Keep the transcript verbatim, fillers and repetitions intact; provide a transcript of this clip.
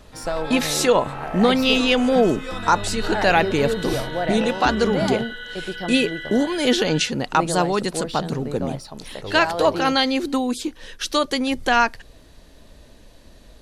И все, но не ему, а психотерапевту или подруге. И умные женщины обзаводятся подругами. Как только она не в духе, что-то не так,